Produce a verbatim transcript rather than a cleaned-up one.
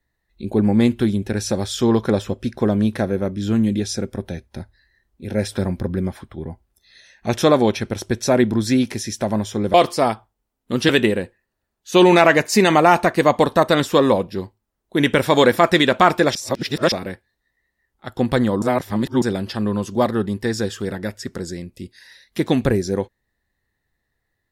In quel momento gli interessava solo che la sua piccola amica aveva bisogno di essere protetta. Il resto era un problema futuro. Alzò la voce per spezzare i brusii che si stavano sollevando. «Forza! Non c'è vedere. Solo una ragazzina malata che va portata nel suo alloggio. Quindi per favore fatevi da parte e lasciateci passare». Accompagnò Zarfamuse lanciando uno sguardo d'intesa ai suoi ragazzi presenti, che compresero